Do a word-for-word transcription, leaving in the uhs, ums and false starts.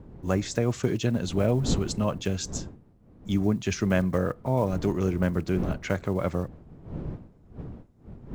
lifestyle footage in it as well, so it's not just, you won't just remember, oh, I don't really remember doing that trick or whatever.